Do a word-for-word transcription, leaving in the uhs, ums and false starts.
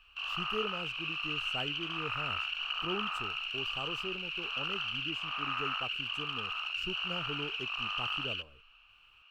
শীতের মাসগুলিতে সাইবেরীয় হাঁস, ক্রৌঞ্চ ও সারসের মতো অনেক বিদেশী পরিযায়ী পাখির জন্য সুখনা হল একটি পাখিরালয়।